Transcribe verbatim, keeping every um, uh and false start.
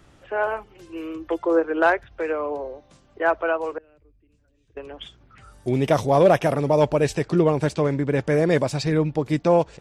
un poco de relax, pero ya para volver a la rutina de entrenos. Única jugadora que ha renovado por este Club Baloncesto Bembibre P D M, vas a seguir un poquito